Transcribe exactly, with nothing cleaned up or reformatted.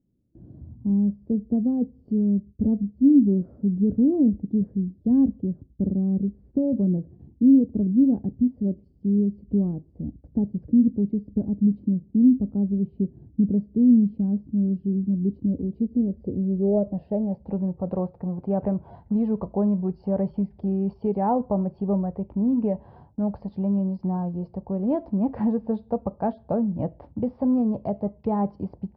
А, Создавать э, правдивых героев, таких ярких, прорисованных, и вот правдиво описывать все ситуации. Кстати, из книги получился бы отличный фильм, показывающий непростую, несчастную жизнь обычной учительницы и ее отношения с трудными подростками. Вот я прям вижу какой-нибудь российский сериал по мотивам этой книги, но, к сожалению, не знаю, есть такой или нет. Мне кажется, что пока что нет. Без сомнения, это пять из пяти